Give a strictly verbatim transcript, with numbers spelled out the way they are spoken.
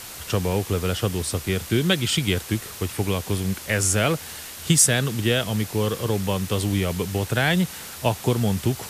Csaba okleveles adószakértő. Meg is ígértük, hogy foglalkozunk ezzel, hiszen ugye amikor robbant az újabb botrány, akkor mondtuk,